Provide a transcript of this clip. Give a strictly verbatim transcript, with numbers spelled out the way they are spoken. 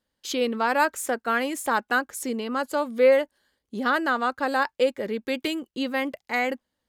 शेनवाराक सकाळीं सातांक सिनेमाचो वेळ ह्या नांवाखाला एक रिपीटिंग इवँट ऍड